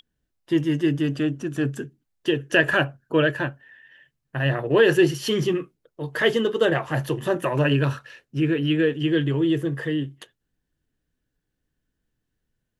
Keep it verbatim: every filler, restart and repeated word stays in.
这这这这这这这这这再看过来看，哎呀，我也是心情，我开心的不得了，还总算找到一个一个一个一个刘医生可以。